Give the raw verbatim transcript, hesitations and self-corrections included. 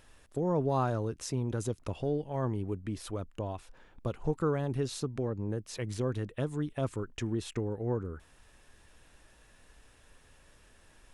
For a while it seemed as if the whole army would be swept off, but Hooker and his subordinates exerted every effort to restore order.